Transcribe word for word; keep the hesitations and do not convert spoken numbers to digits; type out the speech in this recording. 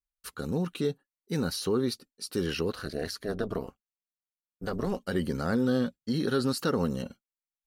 в конурке и на совесть стережет хозяйское добро. Добро оригинальное и разностороннее.